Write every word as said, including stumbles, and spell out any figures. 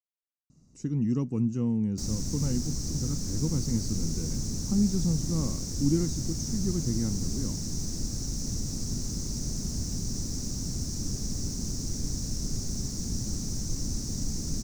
최근 유럽 원정에서 코로나십구 확진자가 대거 발생했었는데 황의조 선수가 우려를 싣고 출격을 대기한다고요?